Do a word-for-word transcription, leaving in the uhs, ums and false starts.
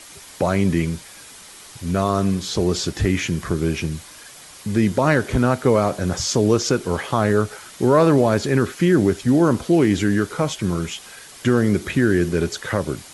binding non-solicitation provision. The buyer cannot go out and solicit or hire or otherwise interfere with your employees or your customers during the period that it's covered.